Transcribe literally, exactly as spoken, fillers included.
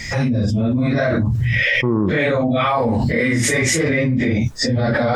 Ay, no es muy largo, mm. pero wow, es excelente. Se me acaba